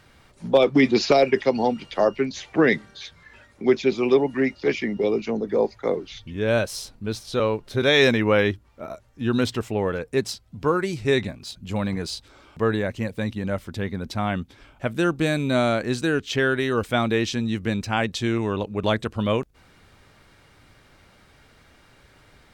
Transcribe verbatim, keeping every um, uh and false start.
But we decided to come home to Tarpon Springs, which is a little Greek fishing village on the Gulf Coast. Yes. So today, anyway, uh, you're Mister Florida. It's Bertie Higgins joining us. Bertie, I can't thank you enough for taking the time. Have there been, uh, is there a charity or a foundation you've been tied to or would like to promote?